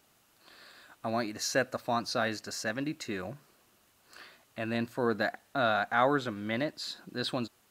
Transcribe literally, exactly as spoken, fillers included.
I want you to set the font size to seventy-two. And then for the uh, hours and minutes, this one's